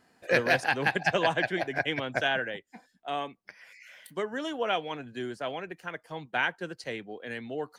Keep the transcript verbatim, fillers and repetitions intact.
the rest of the to live tweet the game on Saturday. Um, but really what I wanted to do is I wanted to kind of come back to the table in a more